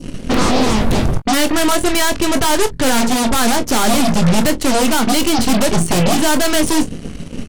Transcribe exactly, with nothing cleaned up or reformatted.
महकमा मौसमियात के मुताबिक कराची में पारा चालीस डिग्री तक चढ़ेगा, लेकिन शिद्दत इससे भी ज्यादा महसूस